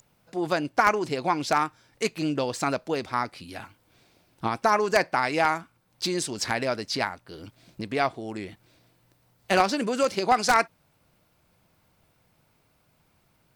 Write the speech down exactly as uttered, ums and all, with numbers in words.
部分，大陆铁矿砂已经落三十八趴去啊！啊，大陆在打压金属材料的价格，你不要忽略。哎，老师，你不是说铁矿砂